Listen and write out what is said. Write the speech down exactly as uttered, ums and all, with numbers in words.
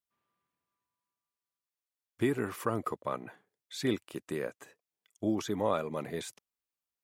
Peter Frankopan, Silkkitiet, uusi maailmanhistoria.